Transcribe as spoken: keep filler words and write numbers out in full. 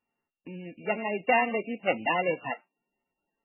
อืมยังไงแจ้งไปที่ผมได้เลยครับ